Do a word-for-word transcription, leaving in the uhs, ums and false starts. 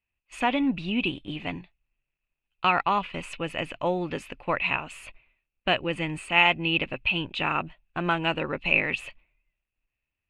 Sudden beauty, even. Our office was as old as the courthouse, but was in sad need of a paint job, among other repairs.